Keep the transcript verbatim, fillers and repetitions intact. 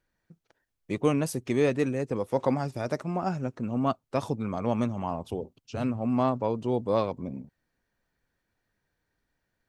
بيكون الناس الكبيرة دي اللي هي تبقى في رقم واحد في حياتك هم أهلك، إن هم تاخد المعلومة منهم على طول، عشان هم برضه برغم من